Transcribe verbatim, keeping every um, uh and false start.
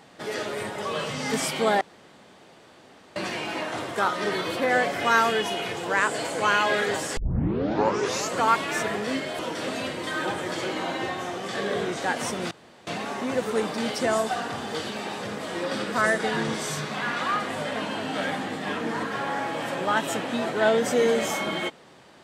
display. We've got little carrot flowers and wrapped flowers, stalks of leek, and then we've got some beautifully detailed carvings. Lots of beet roses.